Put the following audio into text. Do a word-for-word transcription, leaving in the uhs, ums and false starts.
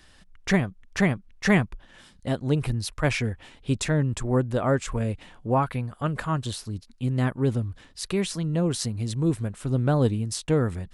Tramp, tramp, tramp. At Lincoln's pressure, he turned toward the archway, walking unconsciously in that rhythm, scarcely noticing his movement for the melody and stir of it.